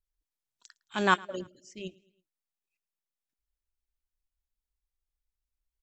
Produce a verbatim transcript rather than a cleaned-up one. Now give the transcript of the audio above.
A Napoli, sì.